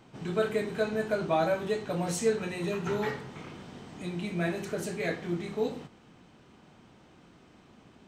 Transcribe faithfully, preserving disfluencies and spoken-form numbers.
duper chemical में कल बारह बजे कमर्शियल मैनेजर जो इनकी मैनेज कर सके एक्टिविटी को